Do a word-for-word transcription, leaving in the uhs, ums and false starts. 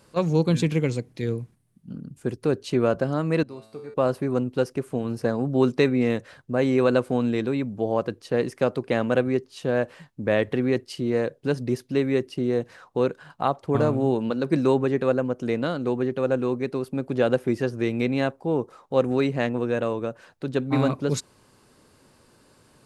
तो आप वो फिर कंसिडर कर सकते हो। हम्म, फिर तो अच्छी बात है। हाँ, मेरे दोस्तों के पास भी वन प्लस के फ़ोन्स हैं, वो बोलते भी हैं भाई ये वाला फ़ोन ले लो, ये बहुत अच्छा है, इसका तो कैमरा भी अच्छा है, बैटरी भी अच्छी है, प्लस डिस्प्ले भी अच्छी है। और आप थोड़ा हाँ वो मतलब कि लो बजट वाला मत लेना, लो बजट वाला लोगे तो उसमें कुछ ज़्यादा फीचर्स देंगे नहीं आपको, और वही हैंग वगैरह होगा। तो जब भी हाँ वन प्लस उस